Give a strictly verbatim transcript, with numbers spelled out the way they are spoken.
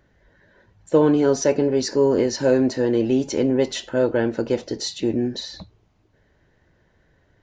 Thornhill Secondary School is home to an elite Enriched program for gifted students.